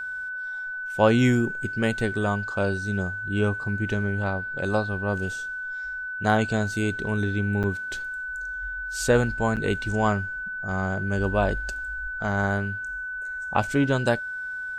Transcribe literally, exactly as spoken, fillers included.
For you, it may take long because you know your computer may have a lot of rubbish. Now you can see it only removed seven point eight one uh, megabyte, and after you done that,